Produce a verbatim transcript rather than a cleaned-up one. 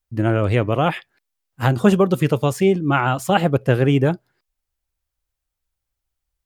ادينا وهي براح. هنخش برضو في تفاصيل مع صاحب التغريدة